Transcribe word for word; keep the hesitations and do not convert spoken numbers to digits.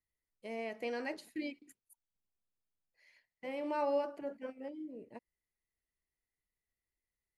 É, tem na Netflix. Tem uma outra também.